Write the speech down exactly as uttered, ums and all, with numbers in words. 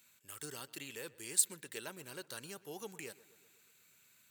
நடு ராத்திரியில பேஸ்மெண்ட்டுக்கு எல்லாம் என்னால தனியா போக முடியாது.